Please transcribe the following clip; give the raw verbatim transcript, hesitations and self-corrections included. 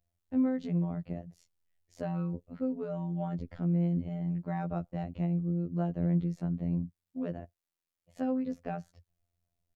emerging markets. So who will want to come in and grab up that kangaroo leather and do something with it? So we discussed